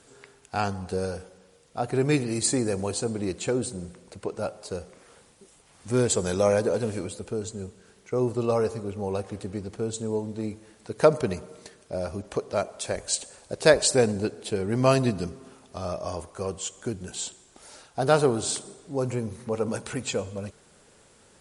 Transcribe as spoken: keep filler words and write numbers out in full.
And uh, I could immediately see then why somebody had chosen to put that uh, verse on their lorry. I don't, I don't know if it was the person who drove the lorry. I think it was more likely to be the person who owned the, the company uh, who put that text. A text then that uh, reminded them uh, of God's goodness. And as I was wondering what I might preach on, when I